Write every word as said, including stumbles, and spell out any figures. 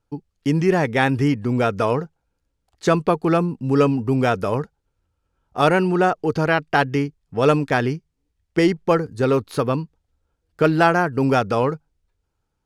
इन्दिरा गान्धी डुङ्गा दौड, चम्पकुलम मुलम डुङ्गा दौड, अरनमुला उथरट्टाडी वल्लमकाली पेइप्पड जलोत्सवम, कल्लाडा डुङ्गा दौड